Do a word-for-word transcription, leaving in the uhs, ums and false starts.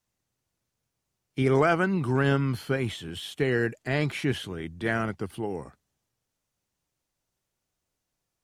Eleven grim faces stared anxiously down at the floor.